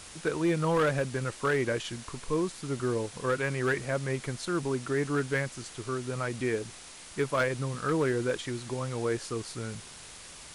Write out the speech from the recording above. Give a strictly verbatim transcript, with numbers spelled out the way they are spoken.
that Leonora had been afraid I should propose to the girl, or at any rate have made considerably greater advances to her than I did, if I had known earlier that she was going away so soon.